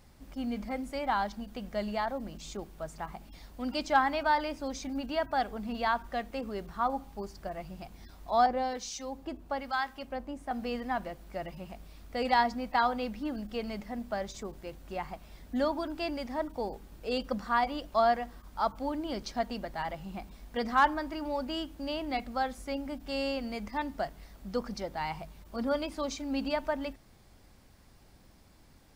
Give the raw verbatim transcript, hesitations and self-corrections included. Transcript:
के निधन से राजनीतिक गलियारों में शोक पसरा है। उनके चाहने वाले सोशल मीडिया पर उन्हें याद करते हुए भावुक पोस्ट कर रहे हैं और शोकित परिवार के प्रति संवेदना व्यक्त कर रहे हैं। कई राजनेताओं ने भी उनके निधन पर शोक व्यक्त किया है। लोग उनके निधन को एक भारी और अपूरणीय क्षति बता रहे हैं। प्रधानमंत्री मोदी ने नटवर सिंह के निधन पर दुख जताया है। उन्होंने सोशल मीडिया पर लिख